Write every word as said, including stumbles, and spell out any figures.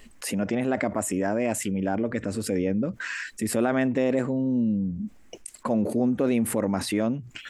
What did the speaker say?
si no tienes la capacidad de asimilar lo que está sucediendo, si solamente eres un conjunto de información